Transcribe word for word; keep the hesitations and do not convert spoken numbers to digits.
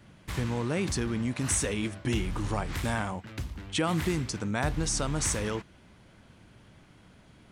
Pay more later when you can save big right now. Jump into the Madness Summer Sale